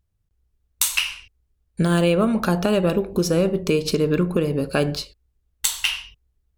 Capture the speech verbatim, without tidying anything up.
Nareeba omu katare barikuguzayo ebiteekye birikureebeka gye.